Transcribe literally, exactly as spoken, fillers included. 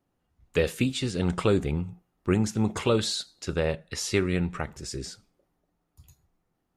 Their features and clothing brings them close to their Assyrian practices.